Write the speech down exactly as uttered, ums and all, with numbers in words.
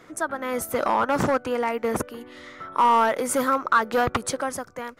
सब बना है, इससे ऑन ऑफ होती है लाइट इसकी, और इसे हम आगे और पीछे कर सकते हैं।